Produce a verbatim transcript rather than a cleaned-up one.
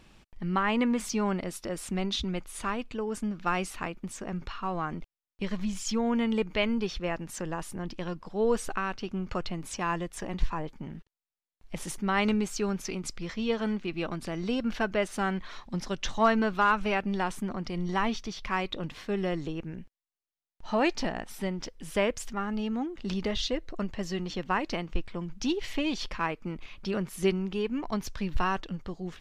Meine Mission ist es, Menschen mit zeitlosen Weisheiten zu empowern, ihre Visionen lebendig werden zu lassen und ihre großartigen Potenziale zu entfalten. Es ist meine Mission zu inspirieren, wie wir unser Leben verbessern, unsere Träume wahr werden lassen und in Leichtigkeit und Fülle leben. Heute sind Selbstwahrnehmung, Leadership und persönliche Weiterentwicklung die Fähigkeiten, die uns Sinn geben, uns privat und beruflich